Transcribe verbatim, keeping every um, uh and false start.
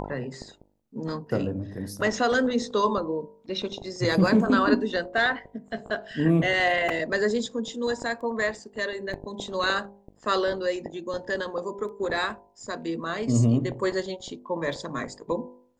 para isso. Não tem. Não tem Mas falando em estômago, deixa eu te dizer, agora está na hora do jantar, hum. é, mas a gente continua essa conversa, quero ainda continuar falando aí de Guantánamo, eu vou procurar saber mais uhum. e depois a gente conversa mais, tá bom?